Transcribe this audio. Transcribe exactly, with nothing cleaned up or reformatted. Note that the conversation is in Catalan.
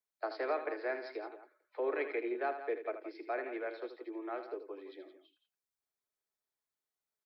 La seva presència fou requerida per participar en diversos tribunals d'oposicions.